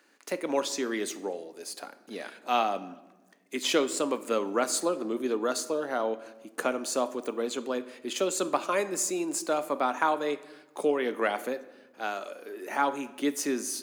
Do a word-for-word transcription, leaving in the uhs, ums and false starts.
take a more serious role this time. Yeah. Um, it shows some of The Wrestler, the movie The Wrestler, how he cut himself with the razor blade. It shows some behind-the-scenes stuff about how they choreograph it, uh, how he gets his